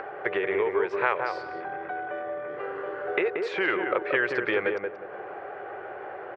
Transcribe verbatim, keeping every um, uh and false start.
navigating over his house. It, too, appears to be a